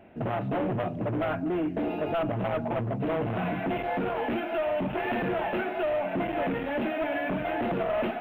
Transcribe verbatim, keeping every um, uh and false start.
Pasova, Patni, Kazabaha, Kopro.